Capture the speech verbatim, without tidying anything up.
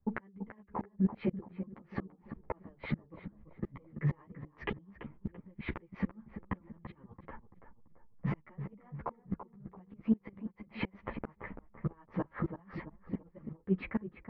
U kandidátku na četnou osobu Pavel Šnobo, Dirk Záhradský, Josef Špricl, Tomáš Žalota. Za kandidátku dva tisíce dvacet šest pak Václav Chvlas, Josef Hopička,